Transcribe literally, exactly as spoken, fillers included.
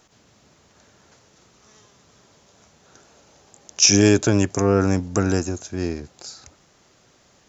чей это неправильный блядь ответ